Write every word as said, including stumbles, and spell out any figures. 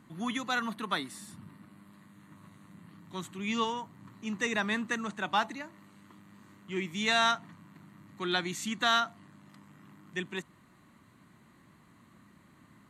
orgullo para nuestro país, construido íntegramente en nuestra patria, y hoy día con la visita del presidente